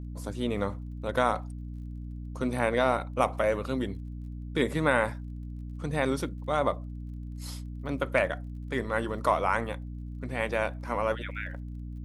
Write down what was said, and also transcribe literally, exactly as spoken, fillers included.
สักที่หนึ่งเนาะแล้วก็คุณแทนก็หลับไปบนเครื่องบินตื่นขึ้นมาคุณแทนรู้สึกว่าแบบมันแปลกๆอ่ะตื่นมาอยู่บนเกาะล้างเนี่ยคุณแทนจะทำอะไรไม่ได้มากอะ